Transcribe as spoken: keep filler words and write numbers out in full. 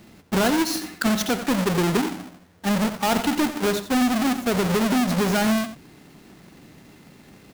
Price constructed the building and the architect responsible for the building's design